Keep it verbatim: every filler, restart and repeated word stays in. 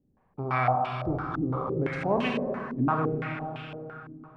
uh, metformin, another